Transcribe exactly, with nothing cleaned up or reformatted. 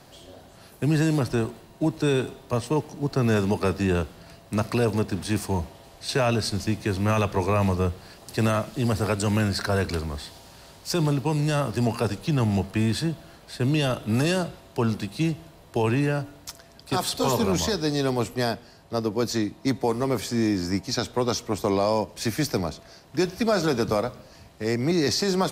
Εμείς δεν είμαστε ούτε Πασόκ, ούτε Νέα Δημοκρατία να κλέβουμε την ψήφο σε άλλες συνθήκες, με άλλα προγράμματα και να είμαστε γατζωμένοι στις καρέκλες μας. Θέλουμε λοιπόν μια δημοκρατική νομιμοποίηση σε μια νέα πολιτική πορεία και αυτό στην ουσία δεν είναι όμως μια, να το πω έτσι, υπονόμευση της δικής σας πρότασης προς το λαό? Ψηφίστε μας. Διότι τι μας λέτε τώρα, εμείς, εσείς μας